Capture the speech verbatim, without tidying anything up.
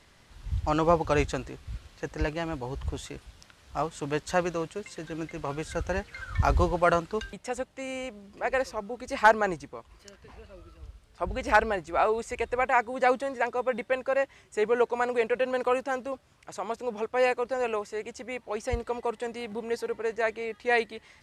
अनुभव करते से आम बहुत खुशी आउ शुभेच्छा भी दौचु से जमी भविष्य में आगू को बढ़ंतु। इच्छा शक्ति आगे सब किसी हार मानिज सब किसी हार मानिज आउ से केते बाट आगू जाऊँ डिपेंड करे से लोक मान एंटरटेनमेंट करूँ समस्त को भल पाइबा कर किसी भी पैसा इनकम कर भुवनेश्वर जहाँकि ठिया